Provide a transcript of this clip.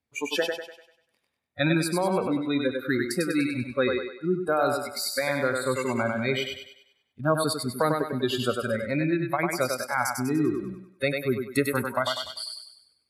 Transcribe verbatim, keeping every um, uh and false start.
change. And in this moment, we believe that creativity can play, it really does expand our social imagination. It helps us confront the conditions of today, and it invites us to ask new, thankfully different questions.